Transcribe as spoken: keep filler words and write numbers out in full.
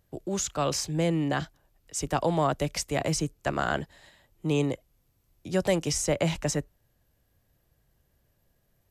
uskalsi mennä sitä omaa tekstiä esittämään, niin jotenkin se ehkä se